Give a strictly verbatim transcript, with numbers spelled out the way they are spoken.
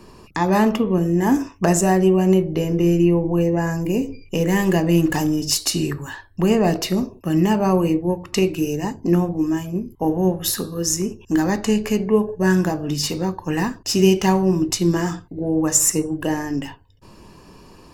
Abantu bonna bazaalibwa n'eddembe ery'obwebange era nga benkanya ekitiibwa. Bwe batyo bonna baweebwa okutegeera n'obumanyi oba obusobozi nga bateekeddwa okuba nga buli kye bakola kireetawo omutima gw'obwa Ssebuganda.